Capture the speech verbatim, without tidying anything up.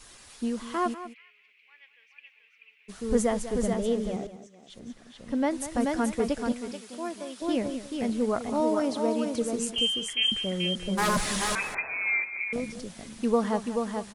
You have possessed with a mania, commenced by contradicting before they hear, and who are always ready to resist contrary opinions. You will have, you will have